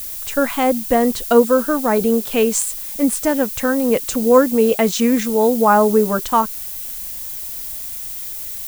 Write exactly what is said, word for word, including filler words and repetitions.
her head bent over her writing case instead of turning it toward me as usual while we were talking.